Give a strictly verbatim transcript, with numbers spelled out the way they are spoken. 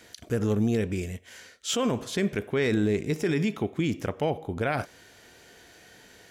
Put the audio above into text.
per dormire bene sono sempre quelle, e te le dico qui tra poco. Grazie.